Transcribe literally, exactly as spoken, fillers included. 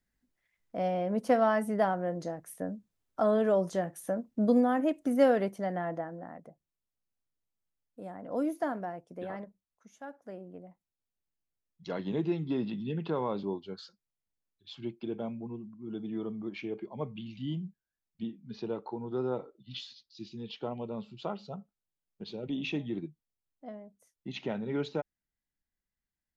E, mütevazi davranacaksın, ağır olacaksın. Bunlar hep bize öğretilen erdemlerdi. Yani o yüzden belki de Ya, yani kuşakla ilgili. ya yine dengeleyici, yine mütevazi olacaksın. Sürekli de ben bunu böyle biliyorum, böyle şey yapıyor. Ama bildiğin bir mesela konuda da hiç sesini çıkarmadan susarsan, mesela bir işe girdin. Evet. Hiç kendini göster